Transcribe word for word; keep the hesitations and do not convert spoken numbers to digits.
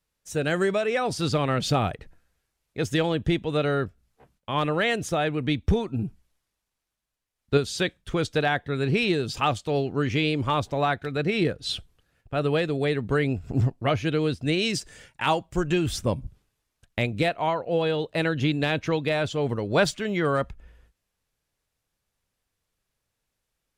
and everybody else is on our side. I guess the only people that are on Iran's side would be Putin, the sick, twisted actor that he is, hostile regime, hostile actor that he is. By the way, the way to bring Russia to his knees, outproduce them and get our oil, energy, natural gas over to Western Europe